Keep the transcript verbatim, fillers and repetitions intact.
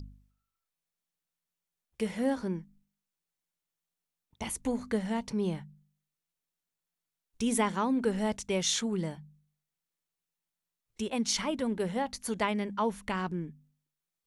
Gehören. Das Buch gehört mir. Dieser Raum gehört der Schule. Die Entscheidung gehört zu deinen Aufgaben.